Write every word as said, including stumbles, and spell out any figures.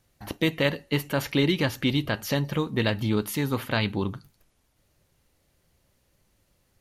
Sankt Peter estas kleriga spirita centro de la diocezo Freiburg.